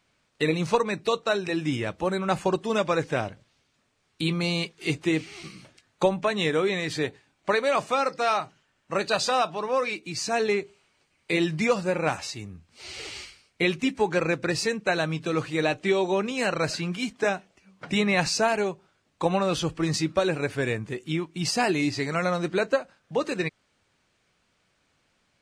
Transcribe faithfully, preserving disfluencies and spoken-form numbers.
en el informe total del día, ponen una fortuna para estar, y mi este compañero viene y dice, primera oferta rechazada por Borghi, y sale el dios de Racing, el tipo que representa la mitología, la teogonía racinguista, tiene a Saro como uno de sus principales referentes, y, y sale y dice que no hablaron de plata, vos te tenés